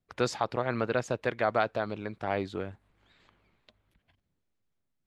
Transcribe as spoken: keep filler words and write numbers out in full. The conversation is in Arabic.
تصحى تروح المدرسة، ترجع بقى تعمل اللي انت عايزه يعني.